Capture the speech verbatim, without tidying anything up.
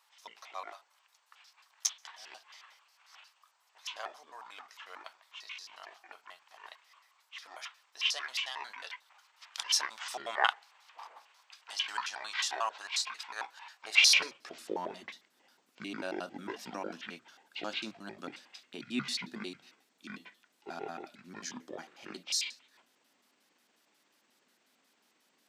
The same standard and same format as the original we started with the sleep format, the uh, methodology. So I seem to remember it used to be you uh, measured by heads.